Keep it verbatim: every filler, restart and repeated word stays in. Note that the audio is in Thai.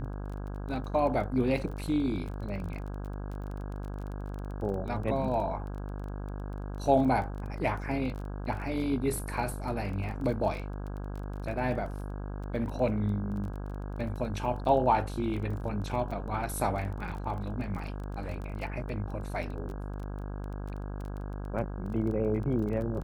แล้วก็แบบอยู่ได้ทุกที่อะไรเงี้ยโอ้แล้วก็คงแบบอยากให้อยากให้ดิสคัสอะไรเงี้ยบ่อยๆจะได้แบบเป็นคนเป็นคนชอบโต้วาทีเป็นคนชอบแบบว่าแสวงหาความรู้ใหม่ๆอะไรเงี้ยอยากให้เป็นคนใฝ่รู้ว่าดีเลยพี่แล้ว